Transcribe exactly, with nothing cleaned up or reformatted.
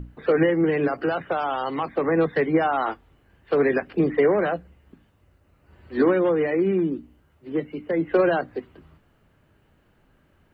Solemne en la plaza más o menos sería sobre las quince horas. Luego de ahí, dieciséis horas